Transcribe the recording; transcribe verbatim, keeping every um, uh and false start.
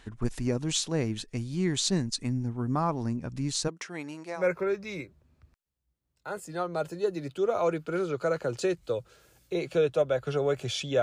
with the other slaves a year since in the remodeling of these subterranean galleries. Mercoledì, anzi no, il martedì addirittura ho ripreso a giocare a calcetto e che ho detto vabbè, cosa vuoi che sia?